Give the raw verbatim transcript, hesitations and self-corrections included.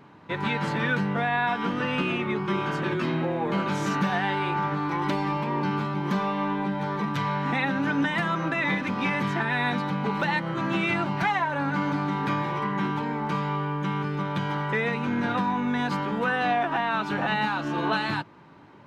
If you're too proud to leave, you'll be too poor to stay. And remember the good times, well, back when you had them. Yeah, you know Mister Weyerhaeuser has the last